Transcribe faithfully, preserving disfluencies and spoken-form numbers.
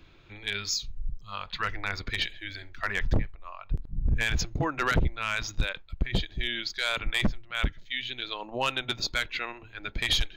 is uh, to recognize a patient who's in cardiac tamponade. And it's important to recognize that a patient who's got an asymptomatic effusion is on one end of the spectrum, and the patient